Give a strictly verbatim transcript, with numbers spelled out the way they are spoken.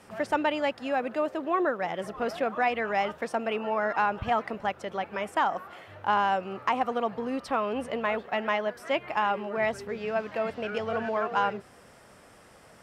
For somebody like you, I would go with a warmer red as opposed to a brighter red for somebody more um, pale complected like myself. Um, I have a little blue tones in my, in my lipstick, um, whereas for you I would go with maybe a little more um,